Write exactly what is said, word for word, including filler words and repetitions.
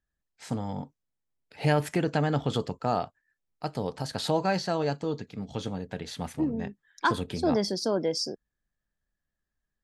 その、部屋をつけるための補助とか、あと、確か障害者を雇うときも補助が出たりしますもんね。うんうん、補助金が。そうです、そうです。